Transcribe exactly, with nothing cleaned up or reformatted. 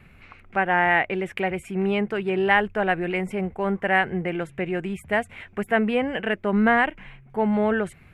para el esclarecimiento y el alto a la violencia en contra de los periodistas, pues también retomar cómo los